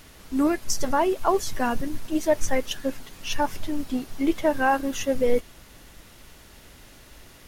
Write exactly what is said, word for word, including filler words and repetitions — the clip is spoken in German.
Nur zwei Ausgaben dieser Zeitschrift schafften die literarische Welt.